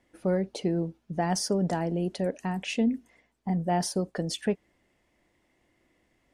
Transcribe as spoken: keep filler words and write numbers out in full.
refer to vasodilator action and vasoconstrictor.